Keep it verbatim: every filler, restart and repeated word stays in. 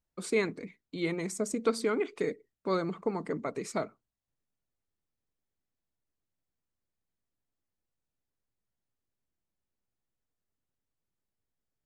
lo sientes. Y en esa situación es que podemos como que empatizar.